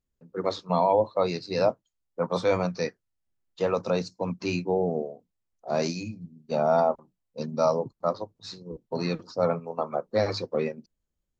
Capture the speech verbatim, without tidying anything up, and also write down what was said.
siempre vas a una hoja y decía, pero pues obviamente ya lo traes contigo ahí, ya en dado caso, pues sí, podía usar en una emergencia, por ejemplo.